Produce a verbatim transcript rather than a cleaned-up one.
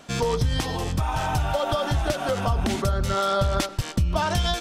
Autorité de pas gouverneur.